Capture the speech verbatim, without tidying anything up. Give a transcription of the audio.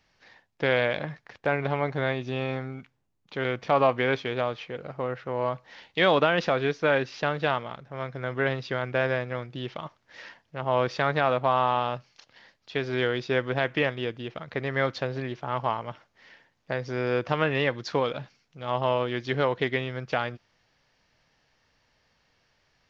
对，但是他们可能已经就是跳到别的学校去了，或者说，因为我当时小学是在乡下嘛，他们可能不是很喜欢待在那种地方。然后乡下的话，确实有一些不太便利的地方，肯定没有城市里繁华嘛。但是他们人也不错的，然后有机会我可以跟你们讲一